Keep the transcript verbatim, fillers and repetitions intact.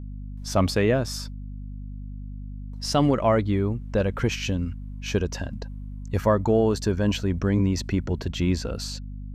Some say yes. Some would argue that a Christian should attend. If our goal is to eventually bring these people to Jesus,